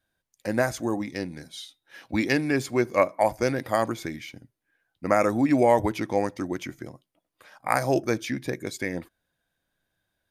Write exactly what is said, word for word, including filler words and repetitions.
And that's where we end this. We end this with an authentic conversation, no matter who you are, what you're going through, what you're feeling. I hope that you take a stand